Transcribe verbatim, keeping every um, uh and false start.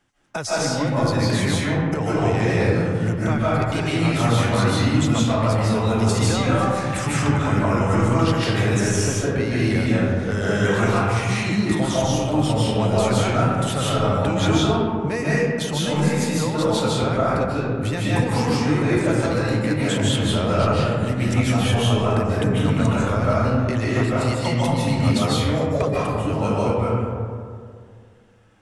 À six mois des élections européennes, le pacte d'immigration ne sera pas mis en œuvre d'ici là. Il faut que le vote chaque année, sept pays le ratifient, transforment son droit national, tout ça va deux ans. Mais son existence dans ce pacte vient conjurer les fatalités de son usage. L'immigration sera de plus en plus capable et les partis anti-immigration partout en Europe